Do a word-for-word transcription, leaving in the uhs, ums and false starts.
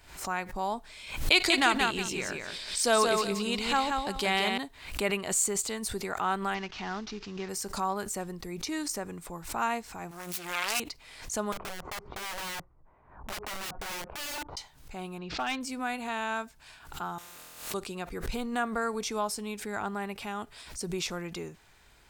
flagpole, it could, it not, could not be easier. easier. So, so if you if need, need help, help again, again, getting assistance with your online account, you can give us a call at seven three two, seven four five, five one zero eight. Someone will assist you with looking up your account, paying any fines you might have, um, looking up your PIN number, which you also need for your online account. So be sure to do